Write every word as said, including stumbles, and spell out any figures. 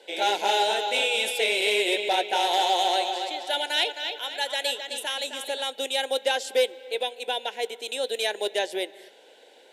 হাদিসে পাতায় শেষ জামানায় আমরা জানি ঈসা আলাইহিস সালাম দুনিয়ার মধ্যে আসবেন এবং ইমাম মাহদী তিনিও দুনিয়ার মধ্যে আসবেন।